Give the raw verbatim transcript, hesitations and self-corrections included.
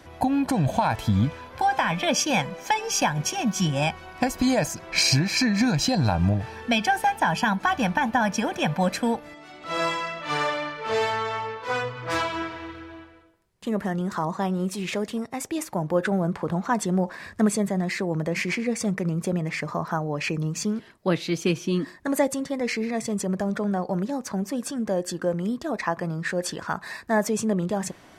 公众话题，拨打热线分享见解。 S B S 时事热线栏目，每周三早上八点半到九点播出。听众朋友您好，欢迎您继续收听 S B S 广播中文普通话节目。那么现在呢是我们的时事热线跟您见面的时候哈，我是宁欣，我是谢欣。那么在今天的时事热线节目当中呢，我们要从最近的几个民意调查跟您说起哈。那最新的民调